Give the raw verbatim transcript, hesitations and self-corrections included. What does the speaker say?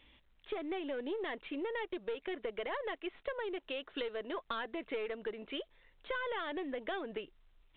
చెన్నైలోని నా చిన్ననాటి బేకర్ దగ్గర నాకిష్టమైన కేక్ ఫ్లేవర్ను ఆర్డర్ చేయడం గురించి చాలా ఆనందంగా ఉంది.